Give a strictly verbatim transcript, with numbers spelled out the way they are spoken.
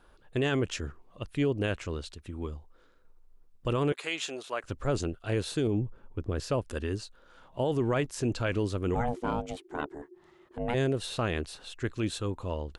an amateur, a field naturalist, if you will. But on occasions like the present, I assume, with myself that is, all the rights and titles of an ornithologist proper, a man of science, strictly so called.